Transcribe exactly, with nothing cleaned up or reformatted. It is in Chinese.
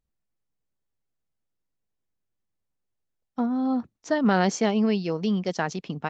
啊，在马来西亚，因为有另一个炸鸡品牌